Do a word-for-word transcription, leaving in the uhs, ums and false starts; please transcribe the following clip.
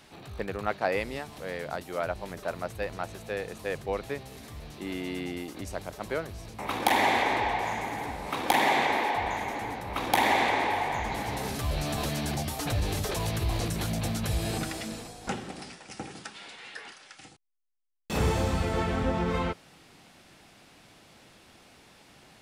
tener una academia, eh, ayudar a fomentar más, te, más este, este deporte y, y sacar campeones.